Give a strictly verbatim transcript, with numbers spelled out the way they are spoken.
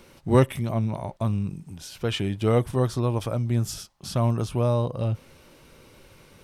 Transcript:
working on on especially Dirk works a lot of ambience sound as well. Uh,